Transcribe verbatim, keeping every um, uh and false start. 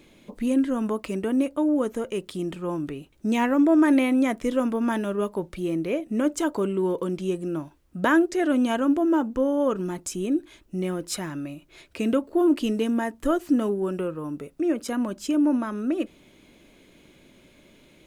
pien rombo kendo ne owuotho e kind rombe. Nyarombo mane en nyathi rombo manorwako piende nochako luwo ondiegno. Bang' tero nyarombo mabor matin, ne ochame. Kendo kuom kinde mathoth nowuondo rombe, mi ochamo chiemo mamit.